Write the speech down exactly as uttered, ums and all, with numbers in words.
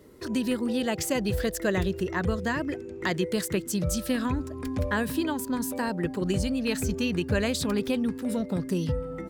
Déverrouiller l'accès à des frais de scolarité abordables, à des perspectives différentes, à un financement stable pour des universités et des collèges sur lesquels nous pouvons compter.